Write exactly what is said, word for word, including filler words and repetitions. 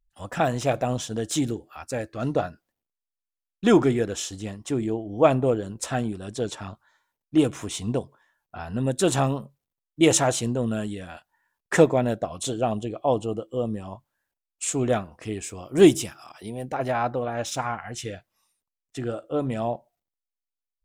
我看一下当时的记录啊，在短短六个月的时间，就有五万多人参与了这场猎捕行动啊。那么这场猎杀行动呢，也客观的导致让这个澳洲的鹅苗数量可以说锐减啊，因为大家都来杀，而且这个鹅苗